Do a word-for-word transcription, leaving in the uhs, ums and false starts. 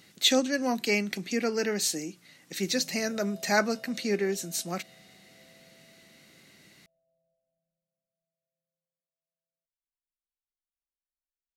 Children won't gain computer literacy if you just hand them tablet computers and smart